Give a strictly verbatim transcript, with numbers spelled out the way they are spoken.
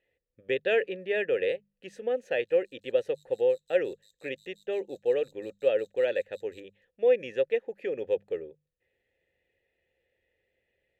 Better ইণ্ডিয়াৰ দৰে কিছুমান ছাইটৰ ইতিবাচক খবৰ আৰু কৃতিত্বৰ ওপৰত গুৰুত্ব আৰোপ কৰা লেখা পঢ়ি মই নিজকে সুখী অনুভৱ কৰোঁ।